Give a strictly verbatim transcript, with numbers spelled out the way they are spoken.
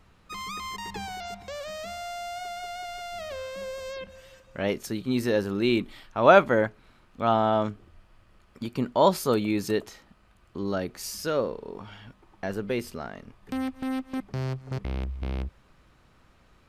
Right, so you can use it as a lead. However, um, you can also use it like so as a bass line.